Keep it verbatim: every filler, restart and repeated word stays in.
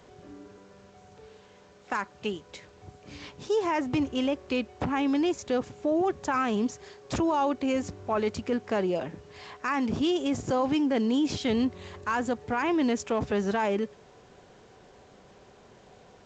Fact eight. He has been elected Prime Minister four times throughout his political career, and he is serving the nation as a Prime Minister of Israel